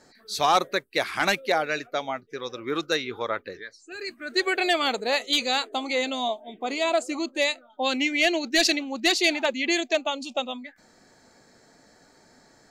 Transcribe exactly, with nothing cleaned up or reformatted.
ಸ್ವಾರ್ಥಕ್ಕೆ ಹಣಕ್ಕೆ ಆಡಳಿತ ಮಾಡ್ತಿರೋದ್ರ ವಿರುದ್ಧ ಈ ಹೋರಾಟ ಇದೆ. ಸರ್, ಈ ಪ್ರತಿಭಟನೆ ಮಾಡಿದ್ರೆ ಈಗ ತಮ್ಗೆ ಏನು ಪರಿಹಾರ ಸಿಗುತ್ತೆ, ನೀವು ಏನು ಉದ್ದೇಶ, ನಿಮ್ ಉದ್ದೇಶ ಏನಿದೆ ಅದು ಈಡೇರುತ್ತೆ ಅಂತ ಅನ್ಸುತ್ತೆ ತಮ್ಗೆ?